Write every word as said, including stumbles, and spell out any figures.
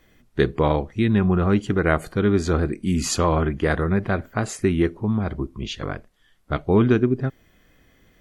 به باقی نمونه هایی که به رفتار به ظاهر ایثارگرانه در فصل یکم مربوط می شود و قول داده بودم